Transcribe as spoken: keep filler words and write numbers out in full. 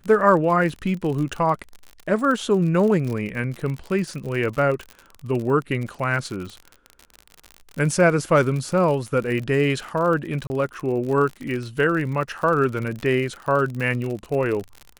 There are wise people who talk ever so knowingly and complacently about the working classes, and satisfy themselves that a day's hard intellectual work is very much harder than a day's hard manual toil.